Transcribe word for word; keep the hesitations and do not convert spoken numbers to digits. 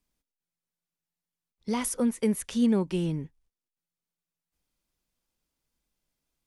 Lass uns ins Kino gehen.